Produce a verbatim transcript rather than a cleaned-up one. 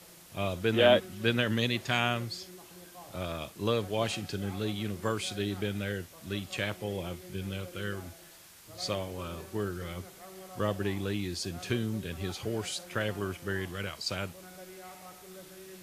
Uh, been yeah. there, been there many times. Uh, love Washington and Lee University. Been there at Lee Chapel. I've been out there and saw uh, where uh, Robert E. Lee is entombed, and his horse Traveler is buried right outside